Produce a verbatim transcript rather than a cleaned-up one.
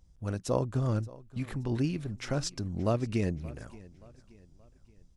When it's all gone, you can believe and trust and love again, you know.